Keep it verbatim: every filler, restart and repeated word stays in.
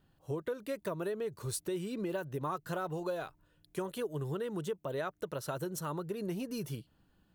Hotel के कमरे में घुसते ही मेरा दिमाग खराब हो गया क्योंकि उन्होंने मुझे पर्याप्त प्रसाधन सामग्री नहीं दी थी।